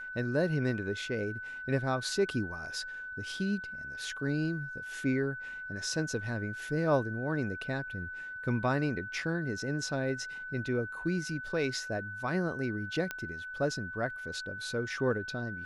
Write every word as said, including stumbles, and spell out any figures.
and led him into the shade, and of how sick he was. The heat and the scream, the fear, and a sense of having failed in warning the captain, combining to churn his insides into a queasy place that violently rejected his pleasant breakfast of so short a time